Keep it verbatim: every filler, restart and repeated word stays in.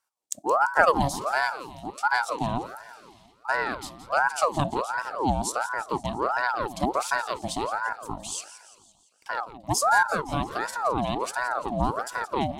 What's happening?